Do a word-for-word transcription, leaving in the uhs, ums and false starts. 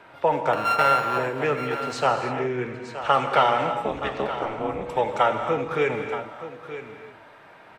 ป้องกันแพทย์และเรื่องยุทธศาสตร์อื่นๆท่ามกลางความวิตกกังวลของการเพิ่มขึ้น